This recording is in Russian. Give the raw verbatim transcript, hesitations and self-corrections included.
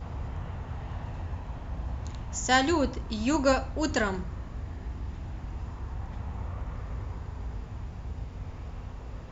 салют юго утром